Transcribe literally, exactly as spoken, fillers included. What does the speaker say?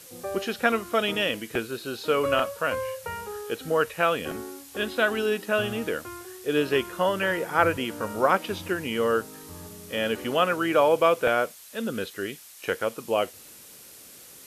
which is kind of a funny name because this is so not French. It's more Italian, and it's not really Italian either. It is a culinary oddity from Rochester, New York, and if you want to read all about that and the mystery, check out the blog.